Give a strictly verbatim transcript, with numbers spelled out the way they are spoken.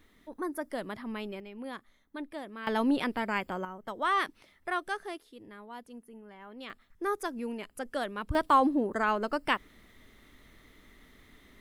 มันจะเกิดมาทำไมเนี่ยในเมื่อมันเกิดมาแล้วมีอันตรายต่อเราแต่ว่าเราก็เคยคิดนะว่าจริงๆแล้วเนี่ยนอกจากยุงเนี่ยจะเกิดมาเพื่อตอมหูเราแล้วก็กัด